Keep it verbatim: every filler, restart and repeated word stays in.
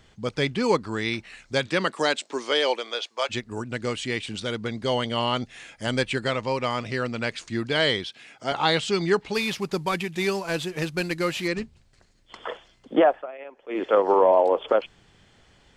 But they do agree that Democrats prevailed in this budget negotiations that have been going on and that you're going to vote on here in the next few days. Uh, I assume you're pleased with the budget deal as it has been negotiated? Yes, I am pleased overall, especially